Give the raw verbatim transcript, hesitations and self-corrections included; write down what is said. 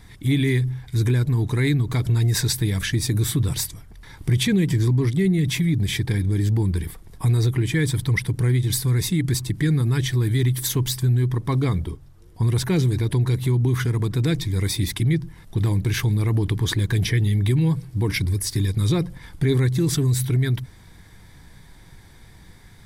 или взгляд на Украину как на несостоявшееся государство. Причина этих заблуждений очевидна, считает Борис Бондарев. Она заключается в том, что правительство России постепенно начало верить в собственную пропаганду. Он рассказывает о том, как его бывший работодатель, российский МИД, куда он пришел на работу после окончания МГИМО больше двадцати лет назад, превратился в инструмент